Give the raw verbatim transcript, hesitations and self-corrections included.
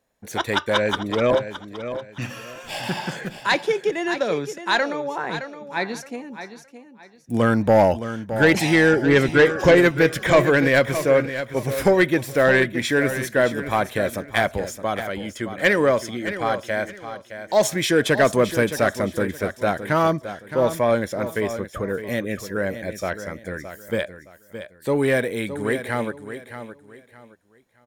So take that as you will. As you will. I can't get into those. Into I don't know why. I don't know why. I just can't. I just can't. Learn ball. Learn ball. Great to hear. We have a great, quite a bit to cover in the episode. But before we get started, be sure to subscribe to the podcast on Apple, Spotify, YouTube, and anywhere else you get your podcast. Also, be sure to check out the website Sox on thirty-fifth dot com, as well as following us on Facebook, Twitter, and Instagram at Sox on thirty-fifth. So we had a great conversation.